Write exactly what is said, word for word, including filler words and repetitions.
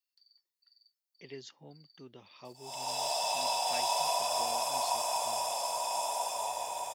It is home to the Howard University Bison Football and Soccer teams.